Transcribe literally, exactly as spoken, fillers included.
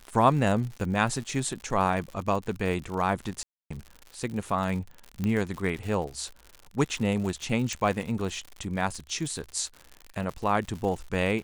From them, the Massachusetts tribe about the bay derived its name, signifying near the great hills, which name was changed by the English to Massachusetts and applied to both bay